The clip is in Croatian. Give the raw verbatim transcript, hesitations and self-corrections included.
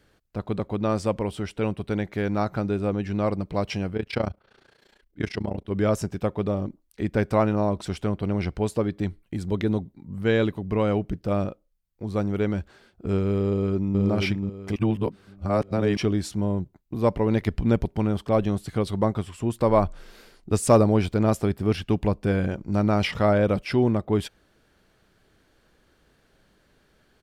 Tako da kod nas zapravo su još trenutno te neke naknade za međunarodna plaćanja veća. Još ću malo to objasniti, tako da i taj trajni nalog se još trenutno ne može postaviti. I zbog jednog velikog broja upita u zadnje vrijeme e, naših ljudi narećili smo zapravo neke nepotpune usklađenosti hrvatskog bankarskog sustava, da sada možete nastaviti vršiti uplate na naš H R račun na koji